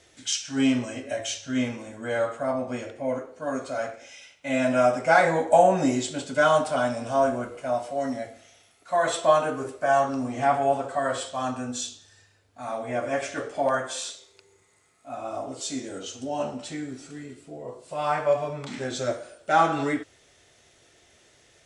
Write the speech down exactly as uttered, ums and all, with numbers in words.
Extremely, extremely rare, probably a prototype. And uh, the guy who owned these, Mister Valentine in Hollywood, California, corresponded with Bowden. We have all the correspondence. Uh, we have extra parts. Uh, let's see, there's one, two, three, four, five of them. There's a Bowden re